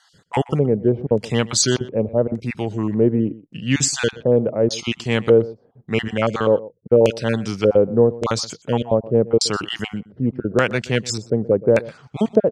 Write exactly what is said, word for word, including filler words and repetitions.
opening additional campuses and having people who maybe used to attend Ice Street campus, maybe now they'll, they'll attend the Northwest Omaha campus or even future Gretna campuses, things like that. Won't that